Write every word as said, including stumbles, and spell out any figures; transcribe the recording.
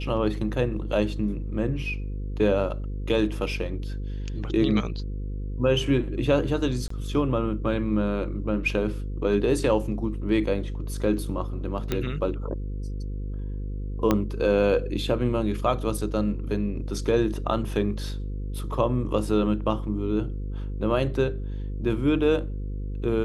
aber ich kenne keinen reichen Mensch, der Geld verschenkt. Macht Irgend niemand. Zum Beispiel, ich, ich hatte die Diskussion mal mit meinem, äh, mit meinem Chef, weil der ist ja auf einem guten Weg, eigentlich gutes Geld zu machen. Der macht ja mhm. bald. Und äh, ich habe ihn mal gefragt, was er dann, wenn das Geld anfängt zu kommen, was er damit machen würde. Und er meinte, der würde